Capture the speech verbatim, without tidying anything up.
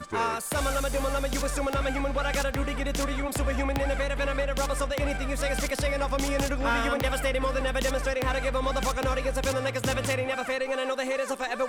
Uh, summon, I'm a doom, I'm a you assuming I'm a human. What I gotta do to get it through to you? I'm superhuman, innovative, and I made a rubber so that anything you say is ricocheting off of me and it'll glue to you and devastating more than ever, demonstrating how to give a motherfucking audience a feeling like it's levitating, never fading. And I know the haters are forever